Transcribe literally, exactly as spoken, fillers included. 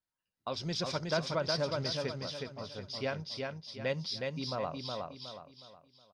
Els més afectats van ser els més febles, els ancians, nens i malalts.